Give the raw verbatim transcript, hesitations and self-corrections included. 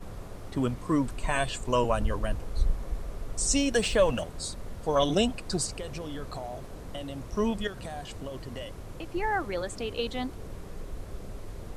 to improve cash flow on your rentals. See the show notes for a link to schedule your call and improve your cash flow today. If you're a real estate agent,